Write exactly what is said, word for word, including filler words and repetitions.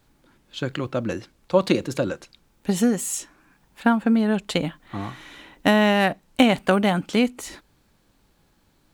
Försök låta bli. Ta teet istället. Precis. Framför mer örtte. Ja. Äta ordentligt.